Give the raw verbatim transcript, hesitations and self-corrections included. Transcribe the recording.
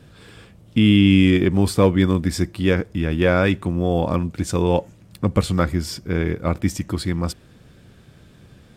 Y hemos estado viendo dice aquí y allá y cómo han utilizado a personajes eh, artísticos y demás.